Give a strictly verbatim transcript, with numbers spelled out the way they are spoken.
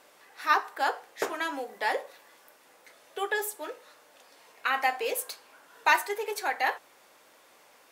half cup সোনা মুগ ডাল, টোটাল স্পুন আদা পেস্ট, পাঁচটা থেকে ছটা